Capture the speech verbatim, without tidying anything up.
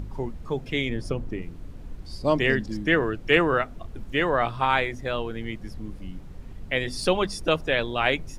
co- cocaine or something. Something. They're, they were they were they were high as hell when they made this movie, and there's so much stuff that I liked